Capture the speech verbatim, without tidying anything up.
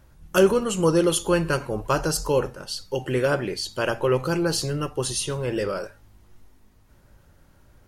Algunos modelos cuentan con patas cortas o plegables para colocarlas en una posición elevada.